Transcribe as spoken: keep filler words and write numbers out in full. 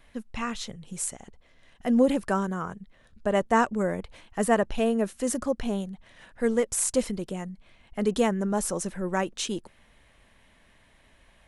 of passion," he said, and would have gone on, but at that word, as at a pang of physical pain, her lips stiffened again, and again the muscles of her right cheek